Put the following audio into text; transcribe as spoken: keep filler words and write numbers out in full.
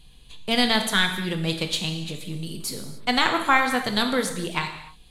in enough time for you to make a change if you need to. And that requires that the numbers be accurate.